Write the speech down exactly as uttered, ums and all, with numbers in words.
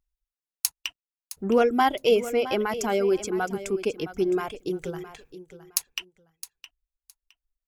Duol mar Efe ema tayo weche mag tuke e piny mar England.